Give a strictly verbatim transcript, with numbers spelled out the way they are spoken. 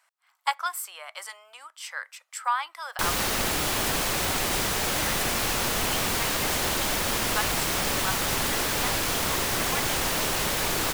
Ecclesia is a new church trying to live out the